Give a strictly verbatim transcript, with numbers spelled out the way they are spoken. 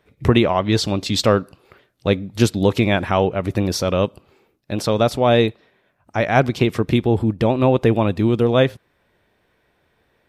pretty obvious once you start like just looking at how everything is set up. And so that's why I advocate for people who don't know what they want to do with their life.